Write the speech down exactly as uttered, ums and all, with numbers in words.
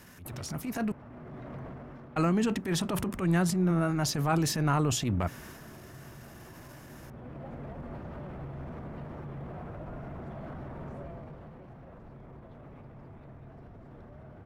και τα συναφή, θα του... Αλλά νομίζω ότι περισσότερο αυτό που τον νοιάζει είναι να, να σε βάλει σε ένα άλλο σύμπαν.